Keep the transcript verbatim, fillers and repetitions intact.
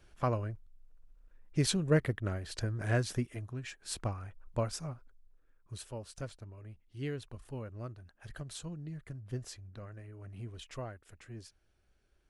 Following, he soon recognized him as the English spy Barsad, whose false testimony years before in London had come so near convincing Darnay when he was tried for treason.